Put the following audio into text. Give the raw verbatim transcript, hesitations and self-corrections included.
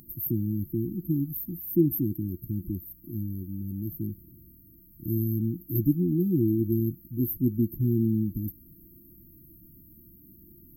Assim, então, this seems like an accomplished uh, mission. Um, I didn't know that this would become the